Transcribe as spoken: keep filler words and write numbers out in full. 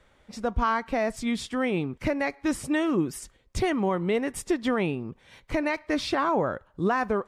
The podcast you stream. Connect the snooze. ten more minutes to dream. Connect the shower. Lather